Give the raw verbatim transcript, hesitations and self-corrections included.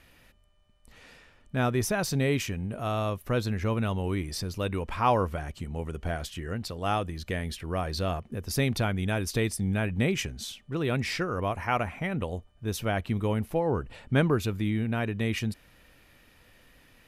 Now, the assassination of President Jovenel Moïse has led to a power vacuum over the past year, and it's allowed these gangs to rise up. At the same time, the United States and the United Nations really unsure about how to handle this vacuum going forward. Members of the United Nations